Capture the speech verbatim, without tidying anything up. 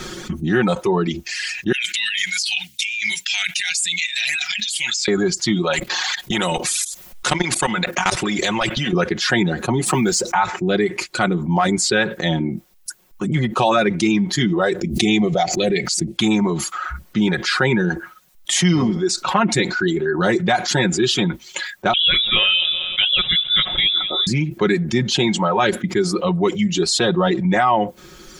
You're an authority. You're an authority in this whole game of podcasting. And, and I just want to say this too, like, you know, coming from an athlete and like you, like a trainer, coming from this athletic kind of mindset, and you could call that a game too, right? The game of athletics, the game of being a trainer to this content creator, right? That transition, that was easy, but it did change my life because of what you just said, right? Now,